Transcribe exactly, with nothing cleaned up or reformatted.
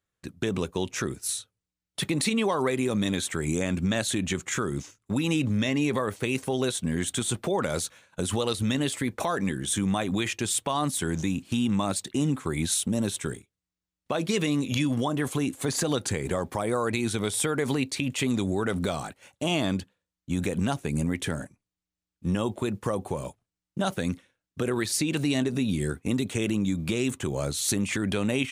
biblical truths. To continue our radio ministry and message of truth, we need many of our faithful listeners to support us, as well as ministry partners who might wish to sponsor the He Must Increase ministry. By giving, you wonderfully facilitate our priorities of assertively teaching the Word of God, and you get nothing in return. No quid pro quo. Nothing but a receipt at the end of the year indicating you gave to us since your donation